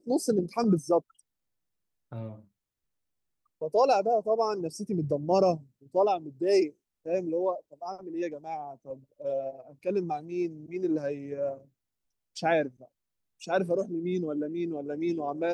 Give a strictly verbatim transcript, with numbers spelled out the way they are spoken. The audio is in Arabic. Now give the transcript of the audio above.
نص الامتحان بالظبط. اه فطالع بقى طبعا نفسيتي متدمره وطالع متضايق، فاهم اللي هو طب اعمل ايه يا جماعه؟ طب آه اتكلم مع مين؟ مين اللي هي مش عارف بقى، مش عارف اروح لمين ولا مين ولا مين، وعمال